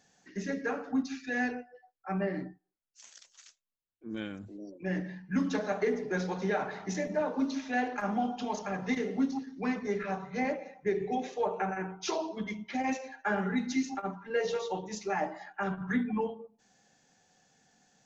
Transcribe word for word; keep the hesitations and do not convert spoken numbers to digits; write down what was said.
He said, that which fell, amen. Amen. Amen. Luke chapter eight, verse forty-one. He said, that which fell among thorns are they which, when they have heard, they go forth and are choked with the cares and riches and pleasures of this life, and bring no